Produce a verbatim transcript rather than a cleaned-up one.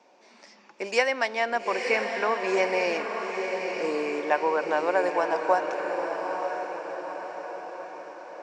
El día de mañana, por ejemplo, viene eh, la gobernadora de Guanajuato.